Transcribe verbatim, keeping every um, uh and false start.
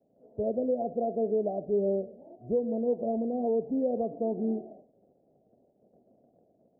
पैदल यात्रा करके लाते हैं। जो मनोकामना होती है भक्तों की